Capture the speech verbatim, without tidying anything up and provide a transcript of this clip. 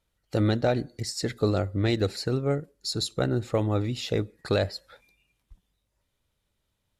The medal is circular, made of silver, suspended from a V-shaped clasp.